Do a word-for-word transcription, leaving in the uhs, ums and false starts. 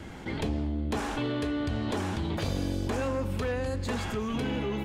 Well, I've read just a little